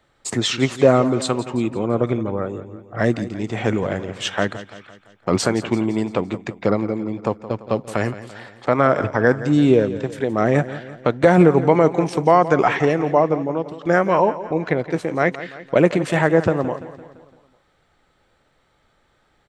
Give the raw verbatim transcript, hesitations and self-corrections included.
اصل الشريف ده يا عم لسانه طويل، وانا راجل ما بقى يعني عادي، دنيتي حلوه يعني مفيش حاجه. فلساني طويل منين؟ طب جبت الكلام ده منين؟ طب طب طب فاهم؟ فانا الحاجات دي بتفرق معايا. فالجهل ربما يكون في بعض الاحيان وبعض المناطق نعمه، اه ممكن اتفق معاك، ولكن في حاجات انا ما